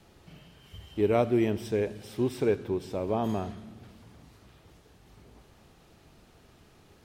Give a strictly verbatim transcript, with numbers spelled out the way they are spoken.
i radujem se susretu sa vama